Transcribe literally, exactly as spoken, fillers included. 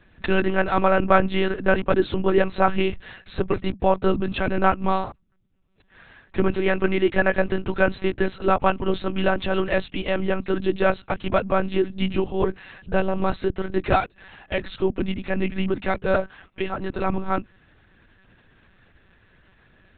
ke dengan amalan banjir daripada sumber yang sahih seperti portal bencana NADMA. Kementerian Pendidikan akan tentukan status lapan puluh sembilan calon S P M yang terjejas akibat banjir di Johor dalam masa terdekat. Exco Pendidikan Negeri berkata pihaknya telah menghantar